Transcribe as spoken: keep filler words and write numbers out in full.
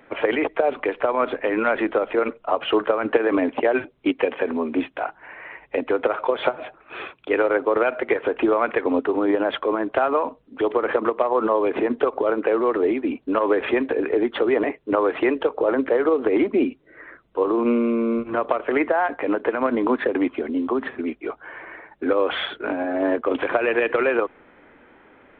socialistas que estamos en una situación absolutamente demencial y tercermundista. Entre otras cosas, quiero recordarte que efectivamente, como tú muy bien has comentado, yo, por ejemplo, pago novecientos cuarenta euros de I B I. novecientos, he dicho bien, ¿eh? novecientos cuarenta euros de I B I por un, una parcelita que no tenemos ningún servicio, ningún servicio. Los eh, concejales de Toledo